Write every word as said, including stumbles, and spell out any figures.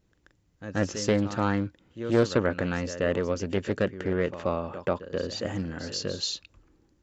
At the same time, he also recognized that it was a difficult period for doctors and nurses.